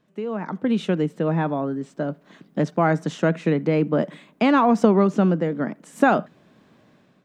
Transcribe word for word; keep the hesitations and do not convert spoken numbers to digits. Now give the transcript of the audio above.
Still, I'm pretty sure they still have all of this stuff as far as the structure today. But and I also wrote some of their grants. So